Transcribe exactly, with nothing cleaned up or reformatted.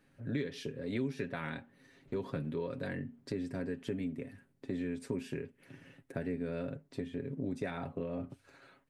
劣势，优势当然有很多，但是这是它的致命点，这是促使它这个就是物价和